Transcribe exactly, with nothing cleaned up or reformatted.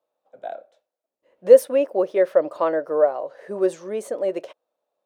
about. This week we'll hear from Conor Gorrell, who was recently the